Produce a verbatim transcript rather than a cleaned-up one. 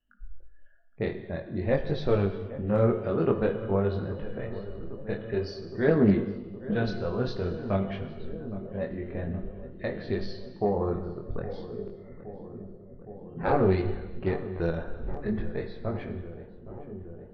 Okay, uh, you have to sort of know a little bit what is an interface. It is really just a list of functions that you can access all over the place. How do we get the interface function?